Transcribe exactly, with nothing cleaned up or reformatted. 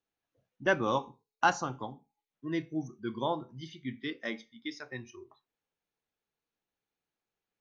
D'abord, à cinq ans, on éprouve de grandes difficultés à expliquer certaines choses.